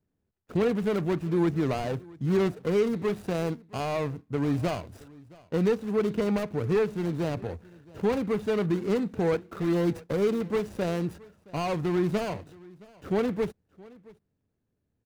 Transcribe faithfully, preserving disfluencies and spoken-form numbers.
twenty percent of what you do with your life yields eighty percent of the results. And this is what he came up with. Here's an example. twenty percent of the input creates eighty percent of the results. twenty percent